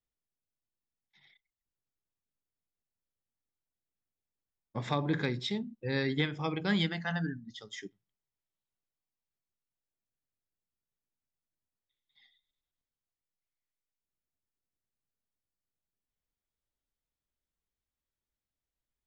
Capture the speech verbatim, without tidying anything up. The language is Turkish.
O fabrika için e, yem, fabrikanın yemekhane bölümünde çalışıyordum.